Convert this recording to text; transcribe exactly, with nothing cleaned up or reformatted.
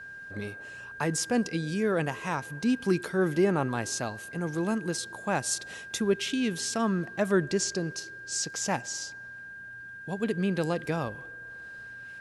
me. I'd spent a year and a half deeply curved in on myself in a relentless quest to achieve some ever-distant success. What would it mean to let go?